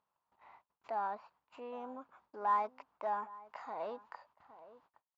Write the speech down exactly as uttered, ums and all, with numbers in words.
The stream like the cake.